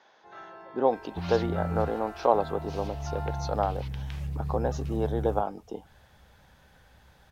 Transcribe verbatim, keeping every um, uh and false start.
Gronchi, tuttavia, non rinunciò alla sua diplomazia personale, ma con esiti irrilevanti.